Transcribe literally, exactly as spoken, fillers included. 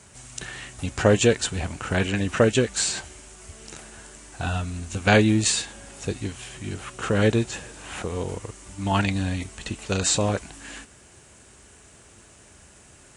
Any projects, we haven't created any projects. Um, the values that you've, you've created for mining a particular site.